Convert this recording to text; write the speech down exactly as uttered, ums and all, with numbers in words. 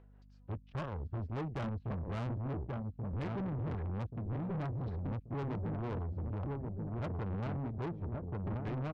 Charles has laid down some ground rules. Nathan and Harry must agree to not hear much further the rules of the That's a non-negotiable. That's a non-negotiable.